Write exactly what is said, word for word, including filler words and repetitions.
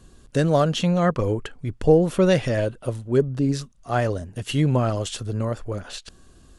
Then launching our boat, we pulled for the head of Whidbey's Island, a few miles to the northwest.